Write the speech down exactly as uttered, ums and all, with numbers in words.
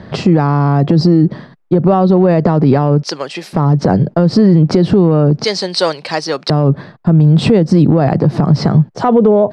去啊，就是也不知道说未来到底要怎么去发展，而是你接触了健身之后，你开始有比较很明确自己未来的方向。差不多